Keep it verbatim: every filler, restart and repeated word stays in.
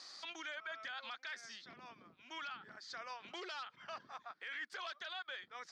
Mboula Ebeka Makasi. Mbula. Mbula. Héritier Watanabe.